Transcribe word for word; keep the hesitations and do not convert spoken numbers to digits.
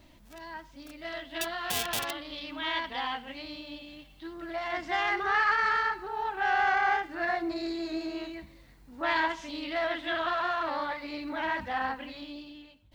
Voici le joli mois d'avril, tous les aimants vont revenir. Voici le joli mois d'avril.